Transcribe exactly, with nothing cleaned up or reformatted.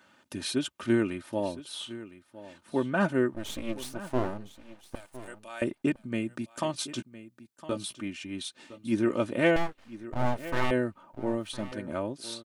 This is clearly false. For matter receives the form, whereby it may be constituted some species, either of air, either of fire, or of something else,